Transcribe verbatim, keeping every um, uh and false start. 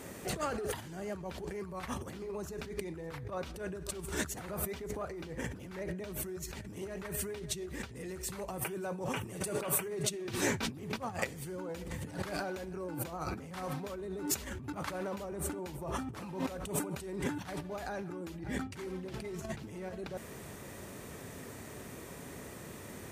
I am back in bar when me was a picking it, but to the truth, Sanga fake for in it, me make them freeze, me and the fridge, Nelix more available, nature of fridge, me buy everywhere, like an island rover, me have more lyrics, back and I'm left over, Bambogato Fontaine, Hype Boy Android, King the Kids, me and the